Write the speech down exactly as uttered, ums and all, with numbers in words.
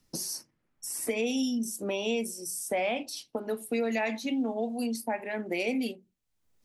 seis meses, sete, quando eu fui olhar de novo o Instagram dele,